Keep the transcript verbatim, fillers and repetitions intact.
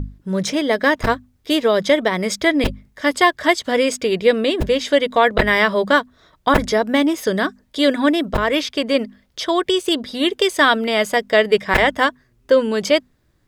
मुझे लगा था कि रॉजर बैनिस्टर ने खचाखच भरे स्टेडियम में विश्व रिकॉर्ड बनाया होगा और जब मैंने सुना कि उन्होंने बारिश के दिन छोटी सी भीड़ के सामने ऐसा कर दिखाया था तो मुझे